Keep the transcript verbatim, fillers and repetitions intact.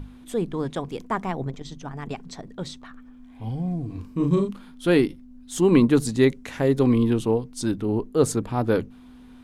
最多的重点，大概我们就是抓那两成二十趴。哦，嗯哼，所以书名就直接开宗明义就说只读二十趴的